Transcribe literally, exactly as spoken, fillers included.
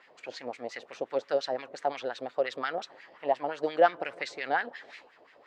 los próximos meses. Por supuesto, sabemos que estamos en las mejores manos, en las manos de un gran profesional